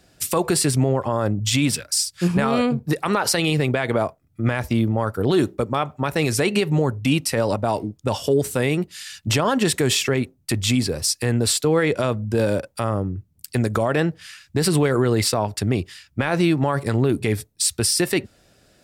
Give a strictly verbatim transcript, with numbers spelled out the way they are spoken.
focus is more on Jesus. Mm-hmm. Now, th- I'm not saying anything bad about Matthew, Mark, or Luke, but my, my thing is they give more detail about the whole thing. John just goes straight to Jesus. And the story of the um, in the garden, this is where it really solved to me. Matthew, Mark, and Luke gave specific